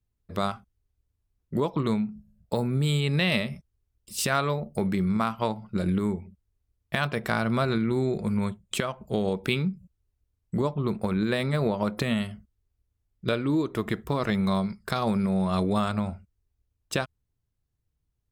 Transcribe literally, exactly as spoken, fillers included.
ba gwok lum omine calo obim mako lalu. Ente kare ma lalu onwongo cok o piny, gwok lum olenge woko tenge. Lalu otoki poto i ngom ka onwongo awano. Cak